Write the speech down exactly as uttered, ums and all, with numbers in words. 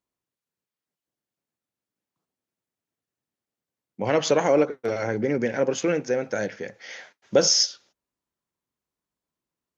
ما هو انا بصراحه اقول لك، آه، بيني وبين انا برشلونه، انت زي ما انت عارف يعني. بس